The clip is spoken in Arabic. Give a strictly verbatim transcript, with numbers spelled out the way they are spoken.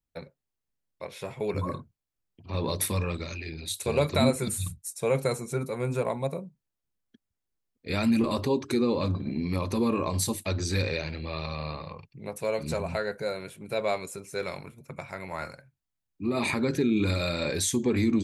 يعني ارشحهولك يعني. هبقى اتفرج عليه يا اسطى. اتفرجت طب على انت- سلس... اتفرجت على سلسلة افنجر عامة. يعني لقطات كده وأج... يعتبر انصاف اجزاء يعني ما, ما اتفرجتش على ما... حاجة كده، مش متابع من سلسلة او مش متابع حاجة معينة يعني. لا، حاجات ال- السوبر هيروز